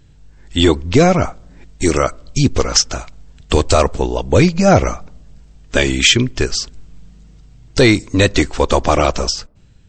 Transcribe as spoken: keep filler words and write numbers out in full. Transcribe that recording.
Juk gera yra įprasta, tuo tarpu labai gera tai išimtis. Tai ne tik fotoaparatas,